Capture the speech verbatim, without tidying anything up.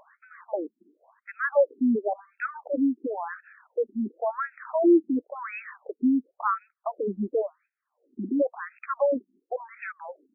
and that would be one open door would be one home before would be one open door. 你别管它会关上。